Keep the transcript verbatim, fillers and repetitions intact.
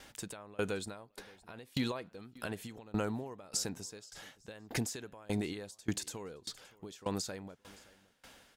to download those now. And if you like them, and if you want to know more about synthesis, then consider buying the E S two tutorials, which are on the same web.